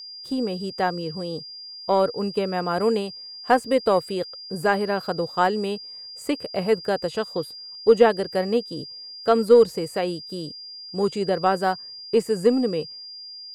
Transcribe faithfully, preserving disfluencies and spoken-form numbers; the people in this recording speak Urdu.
ہی میں ہی تعمیر ہوئیں اور ان کے معماروں نے حسب توفیق ظاہرہ خدوخال میں سکھ عہد کا تشخص اجاگر کرنے کی کمزور سے سعی کی موچی دروازہ اس ضمن میں